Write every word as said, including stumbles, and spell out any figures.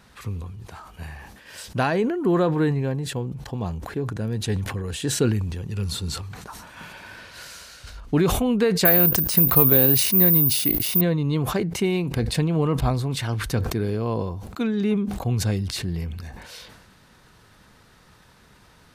부른 겁니다. 네. 나이는 로라 브래니건이 좀 더 많고요. 그 다음에 제니퍼 러시, 셀린 디온 이런 순서입니다. 우리 홍대 자이언트 팅커벨 신현인 씨, 신현이님 화이팅. 백천님 오늘 방송 잘 부탁드려요. 끌림 공사일칠님. 네.